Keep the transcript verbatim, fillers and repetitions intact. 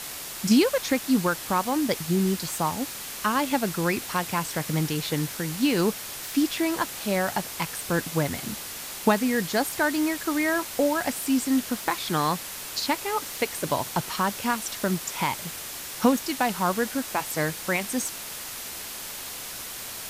Do you have a tricky work problem that you need to solve? I have a great podcast recommendation for you featuring a pair of expert women. Whether you're just starting your career or a seasoned professional, check out Fixable, a podcast from TED, hosted by Harvard professor Frances